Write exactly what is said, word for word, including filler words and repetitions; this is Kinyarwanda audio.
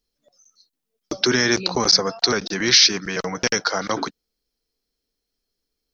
mu turere twose abaturage bishimiye umutekano ku